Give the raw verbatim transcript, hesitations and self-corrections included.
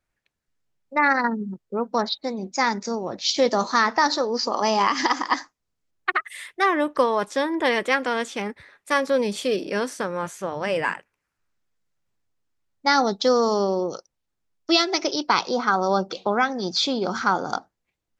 那如果是你赞助我去的话，倒是无所谓啊。那如果我真的有这样多的钱赞助你去，有什么所谓啦？那我就不要那个一百亿好了，我给我让你去游好了。